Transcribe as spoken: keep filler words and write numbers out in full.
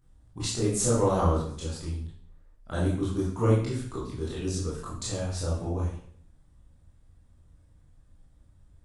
We stayed several hours with Justine, and it was with great difficulty that Elizabeth could tear herself away.